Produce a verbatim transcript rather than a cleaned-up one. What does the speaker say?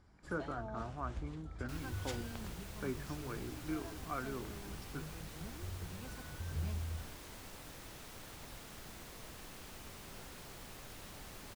这段谈话经整理后被称为六二六五四。